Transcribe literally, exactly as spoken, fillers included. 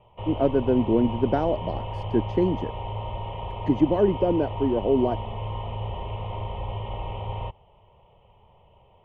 other than going to the ballot box to change it, because you've already done that for your whole life.